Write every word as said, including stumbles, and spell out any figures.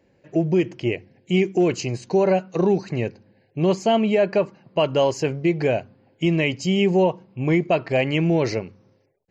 убытки и очень скоро рухнет, но сам Яков подался в бега, и найти его мы пока не можем.